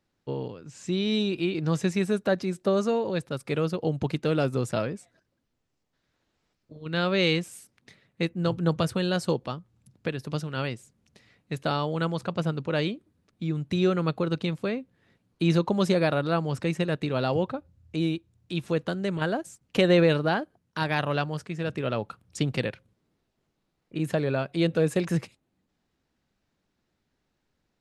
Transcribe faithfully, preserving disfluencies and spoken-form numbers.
Oh, sí, y no sé si eso está chistoso o está asqueroso o un poquito de las dos, ¿sabes? Una vez, eh, no, no pasó en la sopa, pero esto pasó una vez. Estaba una mosca pasando por ahí y un tío, no me acuerdo quién fue, hizo como si agarrara la mosca y se la tiró a la boca y, y fue tan de malas que de verdad agarró la mosca y se la tiró a la boca, sin querer. Y salió la... Y entonces él,